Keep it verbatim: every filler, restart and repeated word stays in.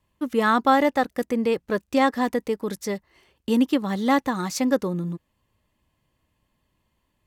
വ്യാപാരതർക്കത്തിന്റെ പ്രത്യാഘാതത്തെക്കുറിച്ച് എനിക്ക് വല്ലാത്ത ആശങ്ക തോന്നുന്നു.